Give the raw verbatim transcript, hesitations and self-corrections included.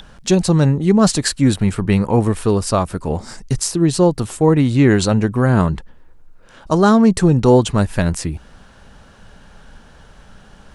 Gentlemen, you must excuse me for being over-philosophical. It's the result of forty years underground. Allow me to indulge my fancy.